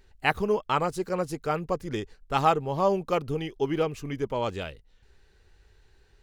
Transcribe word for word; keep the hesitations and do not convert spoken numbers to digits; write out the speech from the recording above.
এখনও আনাচে কানাচে কান পাতিলে তাহার মহাওঙ্কারধ্বনি অবিরাম শুনিতে পাওয়া যায়